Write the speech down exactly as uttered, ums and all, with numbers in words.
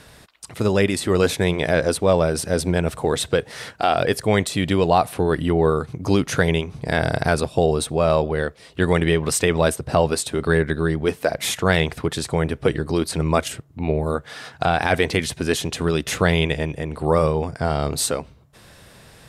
for the ladies who are listening, as well as as men, of course, but uh, it's going to do a lot for your glute training uh, as a whole as well, where you're going to be able to stabilize the pelvis to a greater degree with that strength, which is going to put your glutes in a much more uh, advantageous position to really train and, and grow. Um, so